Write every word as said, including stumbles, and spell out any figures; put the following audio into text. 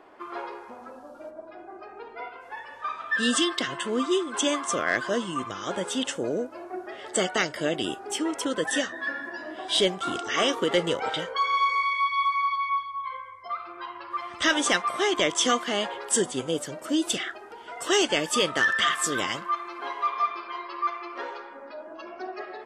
已经长出硬尖嘴儿和羽毛的鸡雏，在蛋壳里啾啾地叫，身体来回地扭着。它们想快点敲开自己那层盔甲，快点见到大自然。